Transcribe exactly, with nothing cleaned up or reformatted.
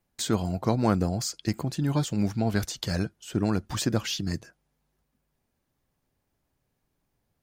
Il sera encore moins dense et continuera son mouvement vertical selon la poussée d'Archimède.